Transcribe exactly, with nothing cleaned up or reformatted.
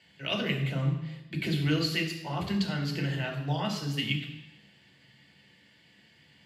or other income, because real estate's oftentimes going to have losses that you